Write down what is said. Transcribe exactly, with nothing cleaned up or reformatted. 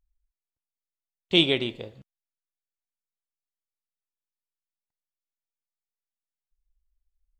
ठीक है ठीक है।